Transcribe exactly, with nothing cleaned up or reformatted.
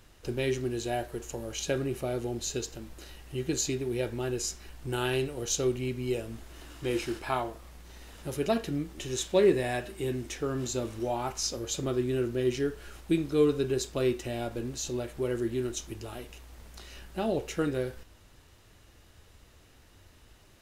the measurement is accurate for our seventy-five ohm system. And you can see that we have minus nine or so dBm measured power. Now if we'd like to, to display that in terms of watts or some other unit of measure, we can go to the display tab and select whatever units we'd like. Now we'll turn the